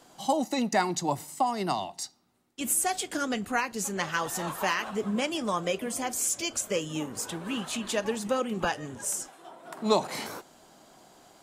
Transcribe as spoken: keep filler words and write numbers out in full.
Whole thing down to a fine art. It's such a common practice in the House, in fact, that many lawmakers have sticks they use to reach each other's voting buttons. Look,